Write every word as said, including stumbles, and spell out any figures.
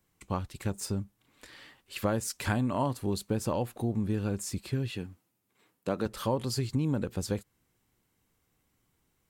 sprach die Katze. Ich weiß keinen Ort, wo es besser aufgehoben wäre als die Kirche. Da getraute sich niemand etwas weg.